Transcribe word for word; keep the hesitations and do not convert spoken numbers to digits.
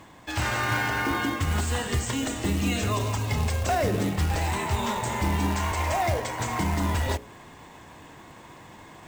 No sé decir te quiero, hey. Te